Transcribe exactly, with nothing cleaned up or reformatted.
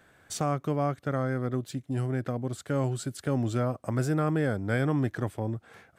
Sáková, která je vedoucí knihovny Táborského husitského muzea, a mezi námi je nejenom mikrofon,